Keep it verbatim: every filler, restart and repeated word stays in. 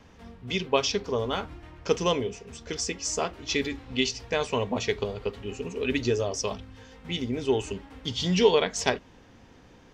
bir başka klanına katılamıyorsunuz. kırk sekiz saat içeri geçtikten sonra başka klana katılıyorsunuz. Öyle bir cezası var. Bilginiz olsun. İkinci olarak sel